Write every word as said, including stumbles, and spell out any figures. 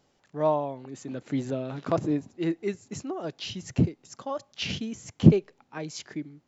Wrong, it's in the freezer cause it's it it's it's not a cheesecake it's called cheesecake ice cream